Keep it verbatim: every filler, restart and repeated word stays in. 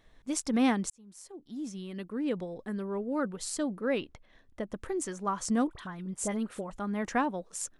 This demand seemed so easy and agreeable, and the reward was so great, that the princes lost no time in setting forth on their travels.